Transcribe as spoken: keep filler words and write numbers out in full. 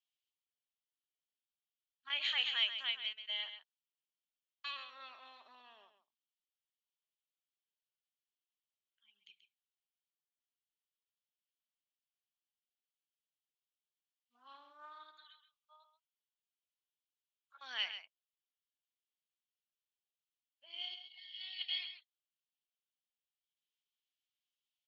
はいはいはい、対面で。うんうんうんうん。はい、ででああ、なるほど。はい。ええ。